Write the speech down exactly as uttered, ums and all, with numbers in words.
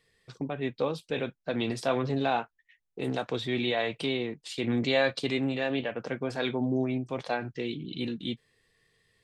compartir todos, pero también estamos en la, en la posibilidad de que si en un día quieren ir a mirar otra cosa, algo muy importante y, y,